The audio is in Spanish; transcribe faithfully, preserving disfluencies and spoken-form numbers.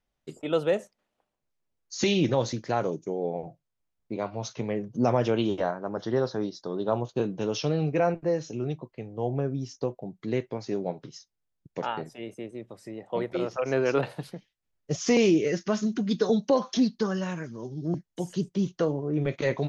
¿Y si los ves? Sí, no, sí, claro, yo, digamos que me, la mayoría, la mayoría los he visto. Digamos que de los shonen grandes, el único que no me he visto completo ha sido One Piece. Ah, Porque sí, sí, sí, pues sí, One obvias Piece razones, es, ¿verdad? sí, es bastante un poquito, un poquito largo, un poquitito, y me quedé como